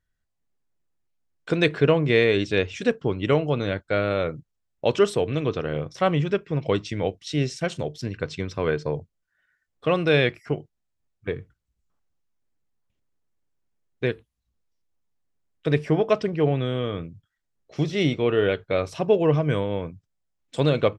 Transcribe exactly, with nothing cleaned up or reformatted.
근데 그런 게 이제 휴대폰 이런 거는 약간 어쩔 수 없는 거잖아요. 사람이 휴대폰은 거의 지금 없이 살 수는 없으니까 지금 사회에서. 그런데 교, 네. 네. 근데 교복 같은 경우는 굳이 이거를 약간 사복을 하면 저는 그러니까